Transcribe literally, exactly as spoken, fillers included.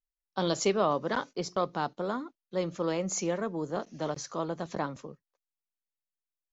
En la seva obra és palpable la influència rebuda de l'Escola de Frankfurt.